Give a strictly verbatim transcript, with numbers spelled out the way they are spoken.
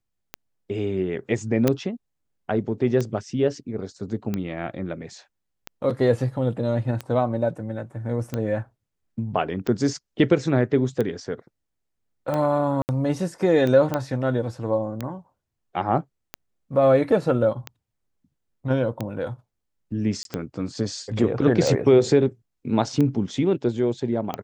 Eh, es de noche, hay botellas vacías y restos de comida en la mesa. Ok, así es como lo tenía imaginaste. Va, me late, me late. Me gusta la idea. Vale, entonces, ¿qué personaje te gustaría ser? Ah, me dices que Leo es racional y reservado, ¿no? Ajá, Va, va, yo quiero ser Leo. Me veo como Leo. listo. Entonces, Ok, yo yo creo soy que Leo, sí yo puedo soy Leo. ser más impulsivo, entonces yo sería Mark.